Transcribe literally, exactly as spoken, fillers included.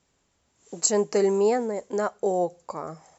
джентльмены на окко